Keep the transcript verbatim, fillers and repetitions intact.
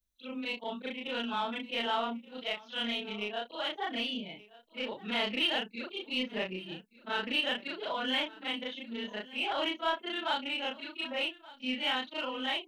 में competitive environment के अलावा भी कुछ एक्स्ट्रा नहीं मिलेगा, तो ऐसा नहीं है। देखो, मैं एग्री करती हूँ कि फीस लगेगी, मैं एग्री करती हूँ कि ऑनलाइन मेंटरशिप मिल सकती है और इस बात से भी मैं एग्री करती हूँ कि भाई चीज़ें आजकल ऑनलाइन